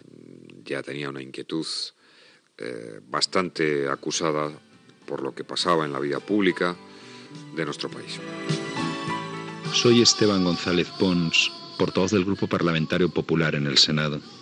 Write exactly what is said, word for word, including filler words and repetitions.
ya tenía una inquietud eh, bastante acusada por lo que pasaba en la vida pública de nuestro país. Soy Esteban González Pons, portavoz del Grupo Parlamentario Popular en el Senado.